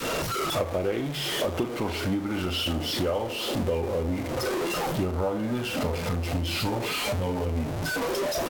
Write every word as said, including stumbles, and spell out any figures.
Apareix a tots els llibres essencials del Hadith i rotlles dels transmissors del Hadith.